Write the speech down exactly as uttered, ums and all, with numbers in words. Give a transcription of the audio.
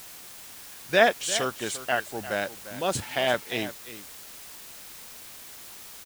That circus acrobat must have a